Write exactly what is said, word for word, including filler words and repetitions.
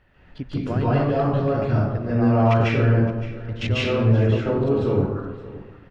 Keep the blind dog to come, and then the watch her, and show him that his trouble is over.